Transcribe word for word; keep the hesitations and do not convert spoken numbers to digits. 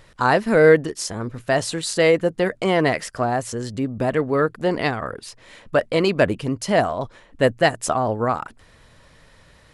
I've heard that some professors say that their annex classes do better work than ours, but anybody can tell that that's all rot.